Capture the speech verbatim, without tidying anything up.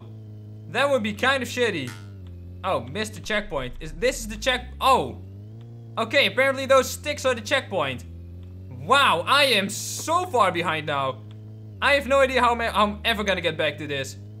That would be kind of shitty. Oh, missed the checkpoint. Is this is the check? Oh. Okay, apparently those sticks are the checkpoint. Wow, I am so far behind now. I have no idea how I'm ever gonna get back to this.